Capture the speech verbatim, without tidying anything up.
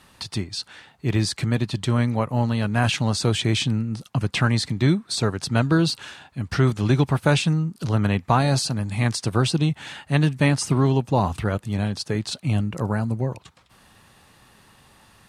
entities. It is committed to doing what only a national association of attorneys can do: serve its members, improve the legal profession, eliminate bias and enhance diversity, and advance the rule of law throughout the United States and around the world.